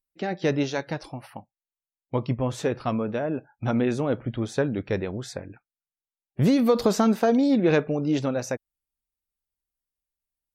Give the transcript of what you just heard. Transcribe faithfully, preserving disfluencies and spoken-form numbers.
quelqu'un qui a déjà quatre enfants. Moi qui pensais être un modèle, ma maison est plutôt celle de Cadet-Roussel. « Vive votre sainte famille !» lui répondis-je dans la sacristie.